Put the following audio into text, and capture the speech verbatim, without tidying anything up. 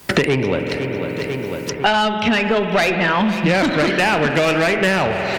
To England. England, England. Um, can I go right now? Yeah, right now. We're going right now.